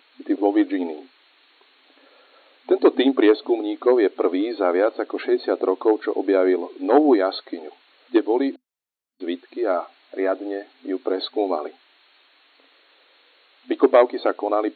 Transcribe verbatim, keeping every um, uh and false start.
vo Virginii. Tento tím prieskumníkov je prvý za viac ako šesťdesiat rokov, čo objavil novú jaskyňu, kde boli zvitky a riadne ju preskúmali. Vykopávky sa konali